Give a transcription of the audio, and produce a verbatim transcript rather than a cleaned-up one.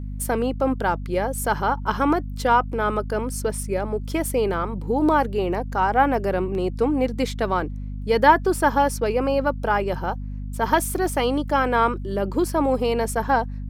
समीपं प्राप्य, सः अहमद् चाप् नामकं स्वस्य मुख्यसेनां भूमार्गेण कारानगरं नेतुं निर्दिष्टवान्, यदा तु सः स्वयमेव प्रायः सहस्रसैनिकानां लघुसमूहेन सह